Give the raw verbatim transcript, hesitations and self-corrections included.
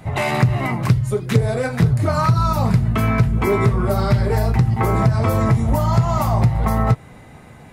So get in the car, we can ride it, whatever you want.